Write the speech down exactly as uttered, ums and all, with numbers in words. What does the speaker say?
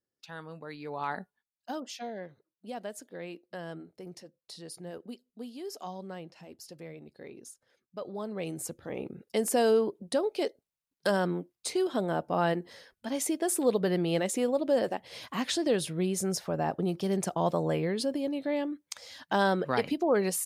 determine where you are? Oh, sure. Yeah, that's a great um, thing to, to just note. We we use all nine types to varying degrees, but one reigns supreme. And so don't get um, too hung up on, but I see this a little bit in me and I see a little bit of that. Actually, there's reasons for that when you get into all the layers of the Enneagram. Um, right. If people were just